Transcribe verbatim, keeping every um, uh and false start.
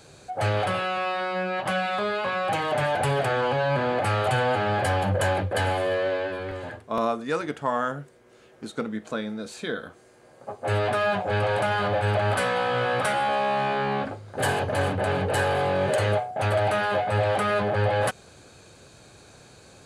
Uh, the other guitar is going to be playing this here.